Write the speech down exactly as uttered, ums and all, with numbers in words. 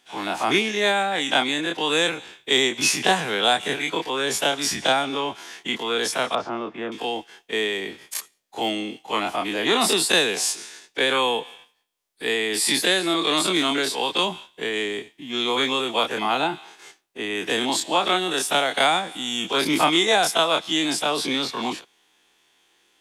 con la familia y también de poder eh, visitar, ¿verdad? Qué rico poder estar visitando y poder estar pasando tiempo eh, con, con la familia. Yo no sé ustedes, pero eh, si ustedes no me conocen, mi nombre es Otto, eh, yo, yo vengo de Guatemala. Eh, tenemos cuatro años de estar acá y pues mi familia ha estado aquí en Estados Unidos por mucho